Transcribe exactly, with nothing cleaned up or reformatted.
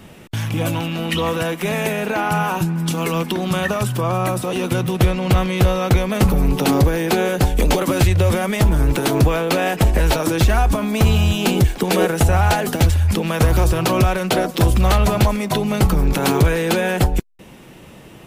Y en un mundo de guerra, solo tú me das paz. Oye, que tú tienes una mirada que me encanta, baby, y un cuerpecito que mi mente envuelve. Estás hecha pa' mí, tú me resaltas. Tú me dejas enrolar entre tus nalgas, mami, tú me encanta, baby.